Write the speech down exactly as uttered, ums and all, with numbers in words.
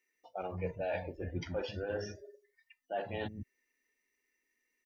I don't get that, because if we push this second,